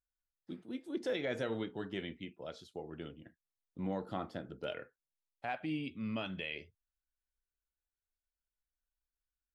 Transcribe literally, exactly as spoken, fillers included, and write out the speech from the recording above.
We, we, we tell you guys every week we're giving people. That's just what we're doing here. The more content, the better. Happy Monday.